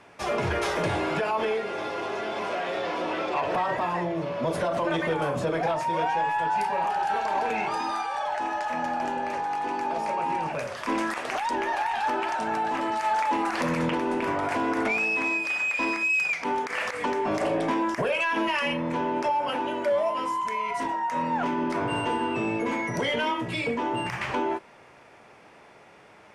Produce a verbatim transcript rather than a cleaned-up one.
Dámy a pár pánů, moc krát vám děkujeme, přejeme krásný večer, jsme Číko, Roman Holý. Já jsem Martin Huber. When I'm night, woman in the street. When I'm king.